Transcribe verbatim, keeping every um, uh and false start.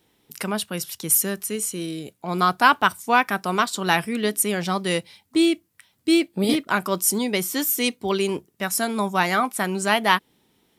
Comment je pourrais expliquer ça? Tu sais, c'est... On entend parfois, quand on marche sur la rue, là, tu sais, un genre de bip, bip, oui. bip en continu. Bien, ça, c'est pour les personnes non-voyantes. Ça nous aide à